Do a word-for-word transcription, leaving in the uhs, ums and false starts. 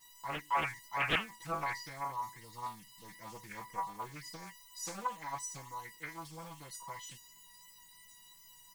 I, I, I didn't turn my sound on because I was on, like, I was at the airport. But what did he say? Someone asked him, like, it was one of those questions.